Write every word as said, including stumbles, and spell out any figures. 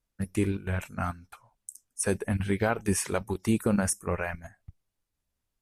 metil-lernanto, sed enrigardis la butikon esploreme.